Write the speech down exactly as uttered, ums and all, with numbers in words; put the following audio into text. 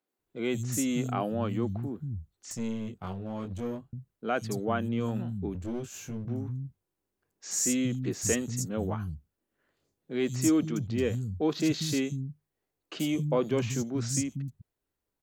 retí àwọn yòókù tí àwọn ọjọ́ láti wà ní ọ̀run òjò ṣubú sí pẹ̀sẹ́ǹtì mẹ́wàá. Retí òjò díẹ̀, ó ṣeé ṣe kí ọjọ́ ṣubú sí